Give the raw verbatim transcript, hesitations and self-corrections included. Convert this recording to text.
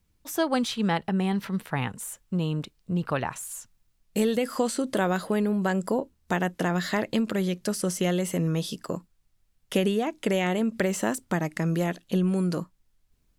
Also when she met a man from France named Nicolas. Él dejó su trabajo en un banco para trabajar en proyectos sociales en México. Quería crear empresas para cambiar el mundo.